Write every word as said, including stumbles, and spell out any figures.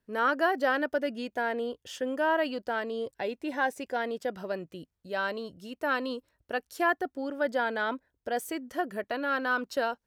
नागा जानपदगीतानि शृङ्गारयुतानि, ऐतिहासिकानि च भवन्ति, यानि गीतानि प्रख्यातपूर्वजानां प्रसिद्धघटनानां च